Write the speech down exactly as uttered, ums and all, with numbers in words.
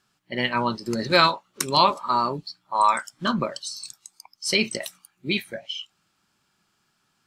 And then I want to do as well, log out our numbers. Save that, refresh.